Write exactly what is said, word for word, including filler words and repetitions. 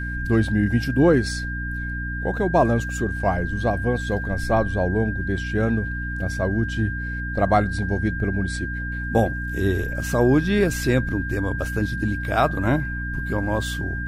dois mil e vinte e dois, qual que é o balanço que o senhor faz? Os avanços alcançados ao longo deste ano na saúde, o trabalho desenvolvido pelo município? Bom, eh, a saúde é sempre um tema bastante delicado, né? Porque é o nosso